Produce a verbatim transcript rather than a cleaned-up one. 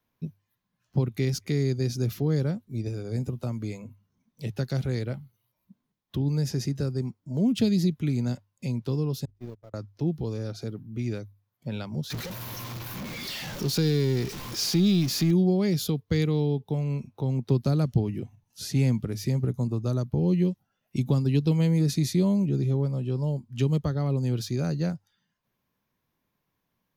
porque es que desde fuera y desde dentro también, esta carrera, tú necesitas de mucha disciplina en todos los sentidos para tú poder hacer vida en la música. Entonces, sí, sí hubo eso, pero con, con total apoyo. Siempre, siempre con total apoyo. Y cuando yo tomé mi decisión, yo dije, bueno, yo no, yo me pagaba la universidad ya.